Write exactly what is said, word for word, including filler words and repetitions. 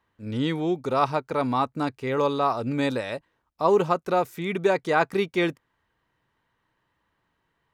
ನೀವು ಗ್ರಾಹಕ್ರ ಮಾತ್ನ ಕೇಳೋಲ್ಲ ಅಂದ್ಮೇಲೆ ಅವ್ರ್ ಹತ್ರ ಫೀಡ್ಬ್ಯಾಕ್ ಯಾಕ್ರೀ ಕೇಳ್.